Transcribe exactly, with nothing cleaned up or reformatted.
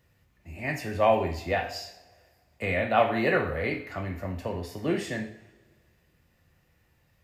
The answer is always yes. And I'll reiterate, coming from Total Solution,